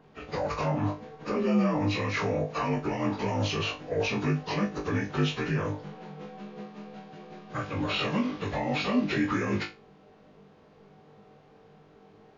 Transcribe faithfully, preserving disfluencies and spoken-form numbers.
dot com. Go there now and search for Colorblind Glasses, or simply click beneath this video. At number seven, the Polestar T P O